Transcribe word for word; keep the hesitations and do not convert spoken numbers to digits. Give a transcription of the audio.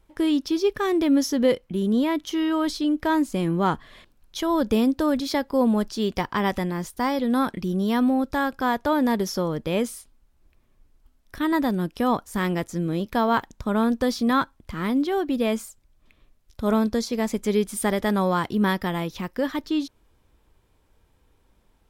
約いちじかんで結ぶリニア中央新幹線は、超電導磁石を用いた新たなスタイルのリニアモーターカーとなるそうです。カナダの今日さんがつむいかはトロント市の誕生日です。トロント市が設立されたのは今からひゃくはちじゅう